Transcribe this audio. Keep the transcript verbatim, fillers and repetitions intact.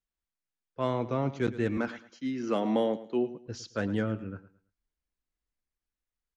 pendant que des marquises en manteaux espagnols